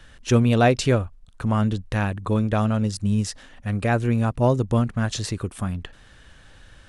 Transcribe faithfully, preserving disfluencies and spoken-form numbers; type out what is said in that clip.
"Show me a light here," commanded Tad, going down on his knees and gathering up all the burnt matches he could find.